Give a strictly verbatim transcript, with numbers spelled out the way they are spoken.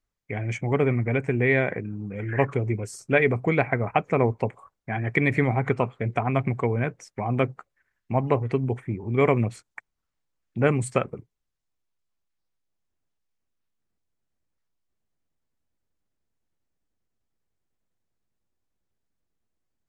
يعني مش مجرد المجالات اللي هي ال- الراقية دي بس، لا يبقى كل حاجة حتى لو الطبخ، يعني أكن في محاكي طبخ، أنت عندك مكونات وعندك مطبخ بتطبخ فيه وتجرب نفسك. ده المستقبل.